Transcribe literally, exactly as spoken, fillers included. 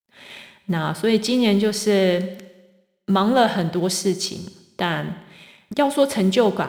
那所以今年就是忙了很多事情，但要说成就感